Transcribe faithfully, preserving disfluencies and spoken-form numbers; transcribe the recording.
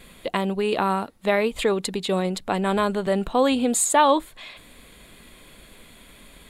And we are very thrilled to be joined by none other than Polly himself.